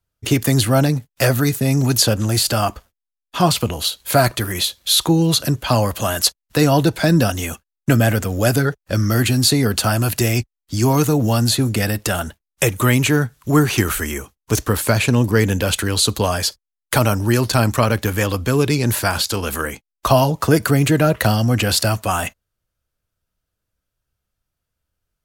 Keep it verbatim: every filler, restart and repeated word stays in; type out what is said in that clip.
keep things running, everything would suddenly stop. Hospitals, factories, schools, and power plants, they all depend on you. No matter the weather, emergency, or time of day, you're the ones who get it done. At Grainger, we're here for you with professional-grade industrial supplies. Count on real-time product availability and fast delivery. Call, click Grainger dot com, or just stop by.